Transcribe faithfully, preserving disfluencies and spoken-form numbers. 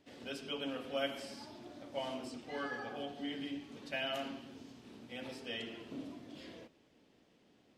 This building reflects upon the support of the whole community, the town, and the state.